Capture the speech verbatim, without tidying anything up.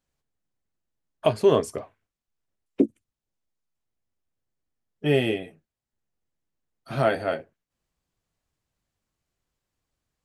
あ、そうなんですか。ええ、はいはい。